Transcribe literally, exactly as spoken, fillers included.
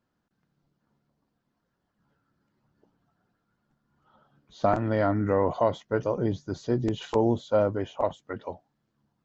San Leandro Hospital is the city's full-service hospital.